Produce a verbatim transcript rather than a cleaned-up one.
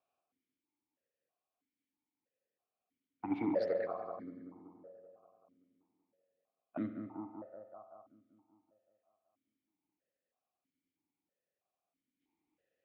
أنا فاهم قصدك. إمم، إمم.